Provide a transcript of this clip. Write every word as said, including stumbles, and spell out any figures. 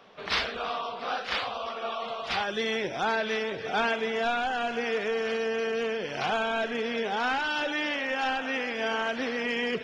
علي علي علي علي علي علي علي علي